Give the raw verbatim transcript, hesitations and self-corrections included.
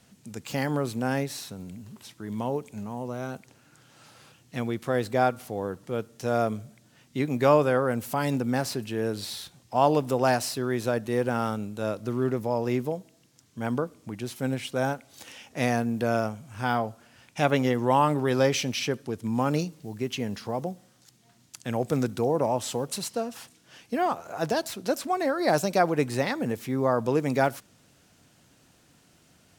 the camera's nice and it's remote and all that. And we praise God for it. But um, you can go there and find the messages. All of the last series I did on the, the root of all evil. Remember? We just finished that. And uh, how having a wrong relationship with money will get you in trouble and open the door to all sorts of stuff. You know, that's that's one area I think I would examine if you are believing God.